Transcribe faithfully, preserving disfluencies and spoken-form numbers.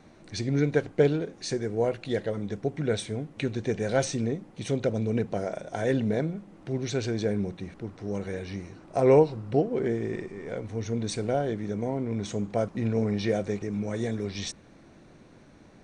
Ce qui nous interpelle, c'est de voir qu'il y a quand même des populations qui ont été déracinées, qui sont abandonnées par, à elles-mêmes. Pour nous, ça c'est déjà un motif pour pouvoir réagir. Alors, bon, et en fonction de cela, évidemment, nous ne sommes pas une O N G avec des moyens logistiques.